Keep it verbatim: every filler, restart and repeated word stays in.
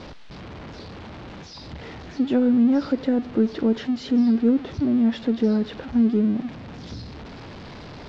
Джой, меня хотят быть, очень сильно бьют. Меня что делать? Помоги мне.